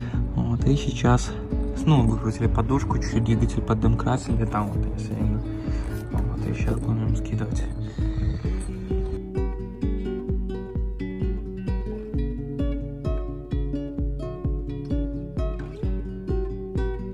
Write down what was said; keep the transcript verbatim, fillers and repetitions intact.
Вот, и сейчас снова выкрутили подушку, чуть-чуть двигатель поддомкрасили, там вот если видно. Вот, и сейчас будем скидывать.